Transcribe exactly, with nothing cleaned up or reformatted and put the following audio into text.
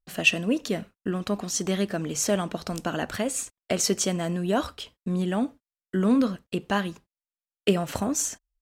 Fashion Week, longtemps considérées comme les seules importantes par la presse, elles se tiennent à New York, Milan, Londres et Paris. Et en France,